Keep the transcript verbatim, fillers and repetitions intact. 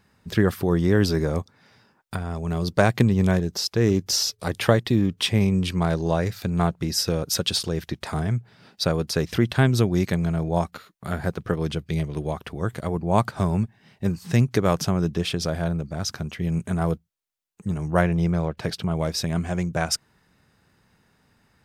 three or four years ago. Uh, when I was back in the United States, I tried to change my life and not be so, such a slave to time. So I would say three times a week I'm going to walk. I had the privilege of being able to walk to work. I would walk home and think about some of the dishes I had in the Basque Country, and, and I would, you know, write an email or text to my wife saying, I'm having Basque.